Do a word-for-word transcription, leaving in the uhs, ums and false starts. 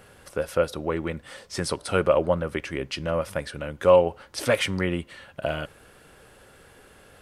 their first away win since October, a one nil victory at Genoa thanks to an own goal. Deflection really uh,